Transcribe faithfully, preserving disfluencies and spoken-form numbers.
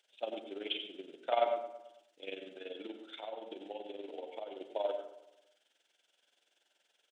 some iterations in the C A D and uh, look how the model or how your part